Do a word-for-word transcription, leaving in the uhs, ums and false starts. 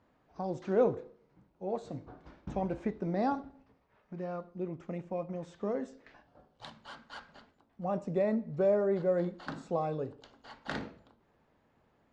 Holes drilled. Awesome. Time to fit the mount with our little twenty-five mil screws. Once again, very, very slowly.